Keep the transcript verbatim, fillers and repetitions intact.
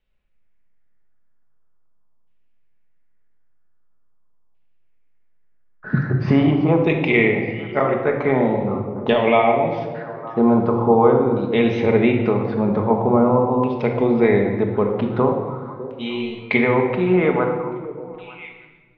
Sí, fíjate que ahorita que, que hablábamos, se me antojó el, el cerdito, se me antojó comer unos tacos de, de puerquito y creo que va